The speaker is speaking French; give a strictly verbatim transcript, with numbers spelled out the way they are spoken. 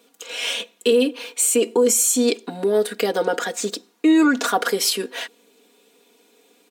Et c'est aussi, moi en tout cas dans ma pratique, ultra précieux.